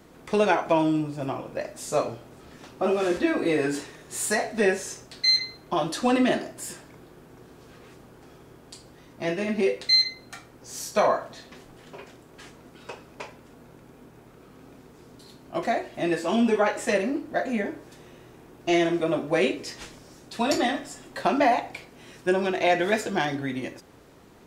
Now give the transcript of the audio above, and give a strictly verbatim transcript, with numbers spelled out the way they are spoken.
pulling out bones and all of that. So what I'm going to do is set this on twenty minutes and then hit start. Okay, and it's on the right setting right here. And I'm going to wait twenty minutes, come back, then I'm going to add the rest of my ingredients.